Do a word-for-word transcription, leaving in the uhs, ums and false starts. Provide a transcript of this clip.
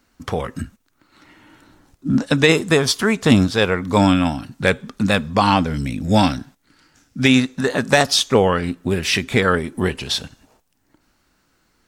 important. They, there's three things that are going on that that bother me. One, the th- that story with Sha'Carri Richardson.